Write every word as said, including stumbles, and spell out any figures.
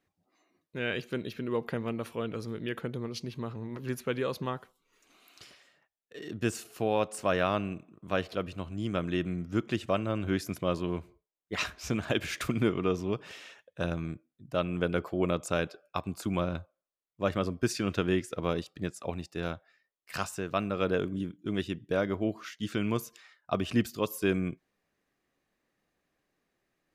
Ja, ich bin ich bin überhaupt kein Wanderfreund, also mit mir könnte man das nicht machen. Wie sieht's bei dir aus, Marc? Äh, Bis vor zwei Jahren war ich, glaube ich, noch nie in meinem Leben wirklich wandern, höchstens mal so, ja, so eine halbe Stunde oder so. Ähm, dann während der Corona-Zeit ab und zu mal war ich mal so ein bisschen unterwegs, aber ich bin jetzt auch nicht der krasse Wanderer, der irgendwie irgendwelche Berge hochstiefeln muss. Aber ich liebe es trotzdem,